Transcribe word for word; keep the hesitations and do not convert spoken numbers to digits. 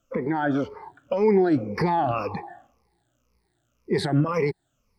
recognizes only God is a mighty